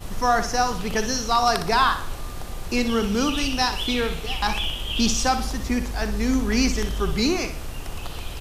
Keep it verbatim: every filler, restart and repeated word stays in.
for ourselves because this is all I've got. In removing that fear of death, he substitutes a new reason for being.